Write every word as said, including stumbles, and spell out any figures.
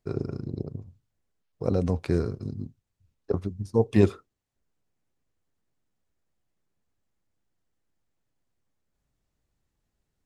Euh, voilà, donc euh, il y avait des empires.